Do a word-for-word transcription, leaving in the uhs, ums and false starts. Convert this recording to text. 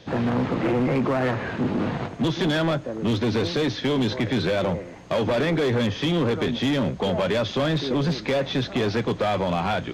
No cinema, nos dezesseis filmes que fizeram, Alvarenga e Ranchinho repetiam, com variações, os esquetes que executavam na rádio.